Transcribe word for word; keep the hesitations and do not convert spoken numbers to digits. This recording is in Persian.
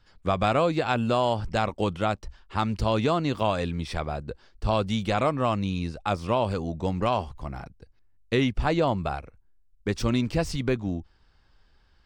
و برای الله در قدرت همتایانی قائل می شود تا دیگران را نیز از راه او گمراه کند. ای پیامبر، به چنین کسی بگو